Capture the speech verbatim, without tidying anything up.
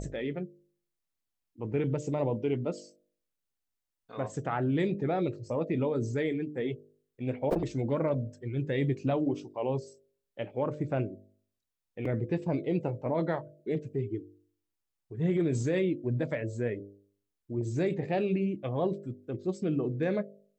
تقريبا، بتضرب بس ما انا بتضرب بس. بس اه. اتعلمت بقى من خساراتي اللي هو ازاي ان انت ايه، ان الحوار مش مجرد ان انت ايه بتلوش وخلاص، الحوار فيه فن، انك بتفهم امتى تتراجع وامتى تهجم، وتهجم ازاي وتدافع ازاي، وازاي تخلي غلطه الخصم اللي قدامك